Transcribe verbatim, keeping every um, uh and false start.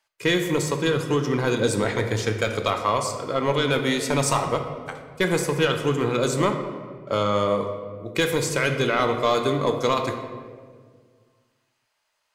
كيف نستطيع الخروج من هذه الأزمة؟ إحنا كشركات قطاع خاص الآن مرينا بسنة صعبة، كيف نستطيع الخروج من هذه الأزمة؟ آه وكيف نستعد للعام القادم أو قراءتك